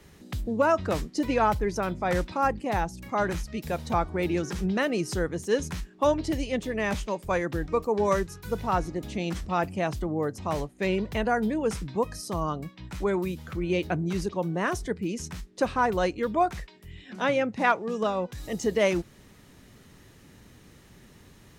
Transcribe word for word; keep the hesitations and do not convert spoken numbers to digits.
Welcome to the Authors on Fire podcast, part of Speak Up Talk Radio's many services, home to the International Firebird Book Awards, the Positive Change Podcast Awards Hall of Fame, and our newest book song, where we create a musical masterpiece to highlight your book. I am Pat Rouleau, and today